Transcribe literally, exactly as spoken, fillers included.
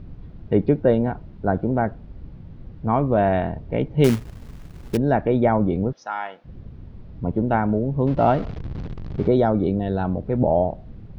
Thì trước tiên á, là chúng ta nói về cái theme, chính là cái giao diện website mà chúng ta muốn hướng tới. Thì cái giao diện này là một cái bộ